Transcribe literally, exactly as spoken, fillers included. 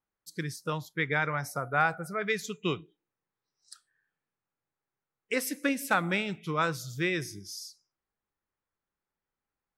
os cristãos pegaram essa data, você vai ver isso tudo. Esse pensamento, às vezes,